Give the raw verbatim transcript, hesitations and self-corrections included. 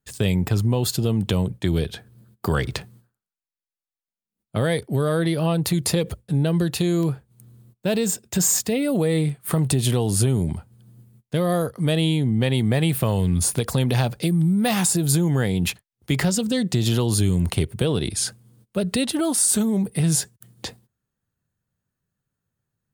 thing because most of them don't do it great. All right, we're already on to tip number two. That is to stay away from digital zoom. There are many, many, many phones that claim to have a massive zoom range because of their digital zoom capabilities. But digital zoom is